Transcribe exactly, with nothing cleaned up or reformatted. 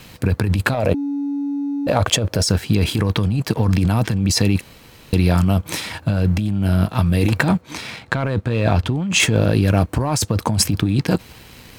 spre predicare, acceptă să fie hirotonit, ordinat în biserică din America, care pe atunci era proaspăt constituită,